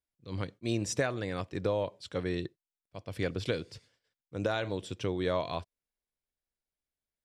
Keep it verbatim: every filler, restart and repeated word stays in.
de har, med inställningen att idag ska vi fatta fel beslut. Men däremot så tror jag att